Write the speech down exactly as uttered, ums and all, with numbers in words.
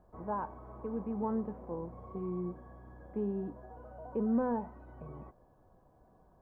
that it would be wonderful to be immersed in it.